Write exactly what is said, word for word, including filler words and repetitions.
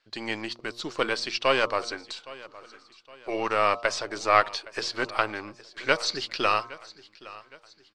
Dinge nicht mehr zuverlässig steuerbar sind. Oder besser gesagt, es wird einem plötzlich klar,